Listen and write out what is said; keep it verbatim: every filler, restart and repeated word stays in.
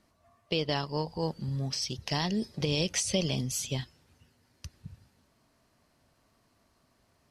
Pedagogo musical de excelencia.